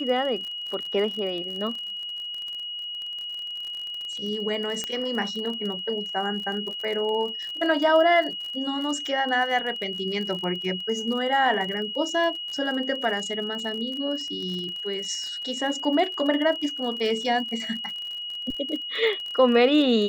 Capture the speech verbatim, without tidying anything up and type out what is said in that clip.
idea de por qué dejé de ir, ¿no? Sí, bueno, es que me imagino que no te gustaban tanto, pero bueno, ya ahora no nos queda nada de arrepentimiento porque pues no era la gran cosa, solamente para hacer más amigos y pues quizás comer, comer gratis, como te decía antes. Comer y